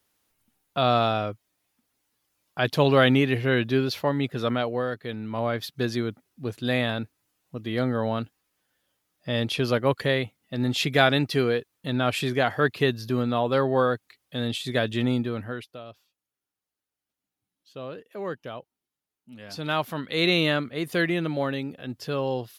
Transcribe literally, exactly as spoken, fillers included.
uh, I told her I needed her to do this for me because I'm at work and my wife's busy with, with Lan, with the younger one. And she was like, okay. And then she got into it, and now she's got her kids doing all their work, and then she's got Janine doing her stuff. So it, it worked out. Yeah. So now from eight a.m., eight thirty in the morning until